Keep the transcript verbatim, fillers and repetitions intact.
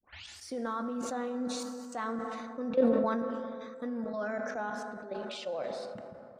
Tsunami sirens sounded one and more across the lake shores.